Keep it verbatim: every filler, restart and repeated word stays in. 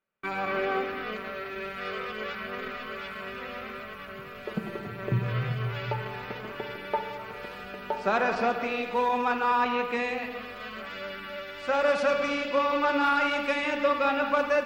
सरस्वती को मनाई के सरस्वती को मनाई के तो गणपति